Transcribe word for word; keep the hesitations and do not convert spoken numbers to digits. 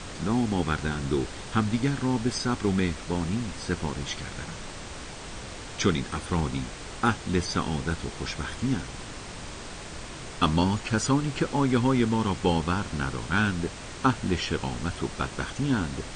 نام آوردند و همدیگر را به صبر و مهربانی سفارش کردند. چون این افرادی اهل سعادت و خوشبختی اند. اما کسانی که آیه های ما را باور ندارند اهل شقامت و بدبختی اند